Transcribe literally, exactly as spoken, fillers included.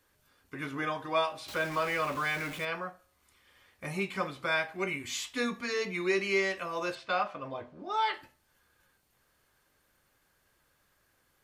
because we don't go out and spend money on a brand new camera. And he comes back, what are you, stupid, you idiot, all this stuff. And I'm like, what?